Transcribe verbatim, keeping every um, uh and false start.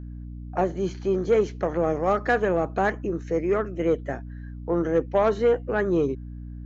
Es distingeix per la roca de la part inferior dreta, on reposa l'anyell.